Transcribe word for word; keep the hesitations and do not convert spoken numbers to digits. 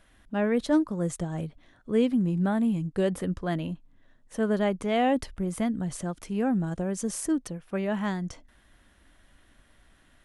My rich uncle has died, leaving me money and goods in plenty, so that I dare to present myself to your mother as a suitor for your hand."